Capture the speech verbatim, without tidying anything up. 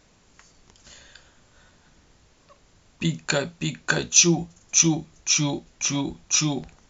пика пикачу чу чу чу чу